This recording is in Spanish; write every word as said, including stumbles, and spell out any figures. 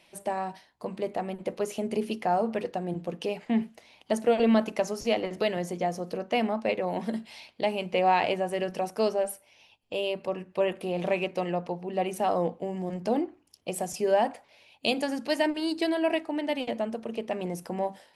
está completamente pues gentrificado, pero también porque mm, las problemáticas sociales, bueno, ese ya es otro tema, pero la gente va es a hacer otras cosas, eh, por- porque el reggaetón lo ha popularizado un montón, esa ciudad. Entonces, pues a mí yo no lo recomendaría tanto porque también es como